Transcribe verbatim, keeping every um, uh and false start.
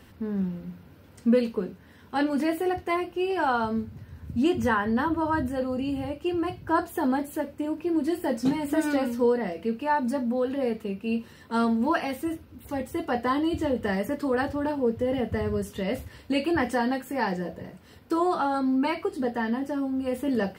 हम्म बिल्कुल। और मुझे ऐसे लगता है कि आ, ये जानना बहुत जरूरी है कि मैं कब समझ सकती हूँ कि मुझे सच में ऐसा स्ट्रेस हो रहा है। क्योंकि आप जब बोल रहे थे कि आ, वो ऐसे फट से पता नहीं चलता है, ऐसे थोड़ा थोड़ा होते रहता है वो स्ट्रेस, लेकिन अचानक से आ जाता है। तो आ, मैं कुछ बताना चाहूंगी ऐसे लक्षण